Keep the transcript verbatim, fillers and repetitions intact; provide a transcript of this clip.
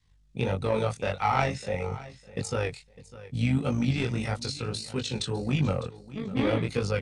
you know, going off that I thing, it's like you immediately have to sort of switch into a we mode, you know, Mhm. because like